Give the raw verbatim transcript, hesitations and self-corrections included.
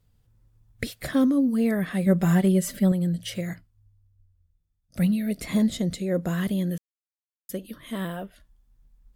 Become aware how your body is feeling in the chair. Bring your attention to your body and the that you have.